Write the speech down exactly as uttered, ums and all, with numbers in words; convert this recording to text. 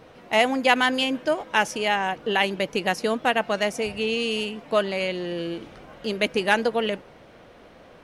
Es un llamamiento hacia la investigación para poder seguir con el investigando con el